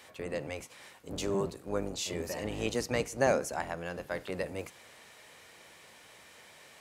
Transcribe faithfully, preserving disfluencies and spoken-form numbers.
that makes jeweled women's shoes, and he just makes those. I have another factory that makes